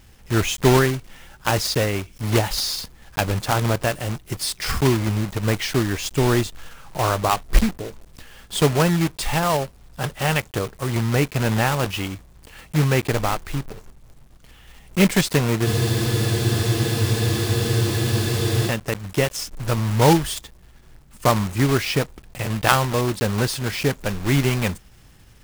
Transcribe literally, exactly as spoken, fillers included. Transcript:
your story, I say yes. I've been talking about that, and it's true. You need to make sure your stories are about people. So when you tell an anecdote or you make an analogy, you make it about people. Interestingly, the that gets the most from viewership and downloads and listenership and reading and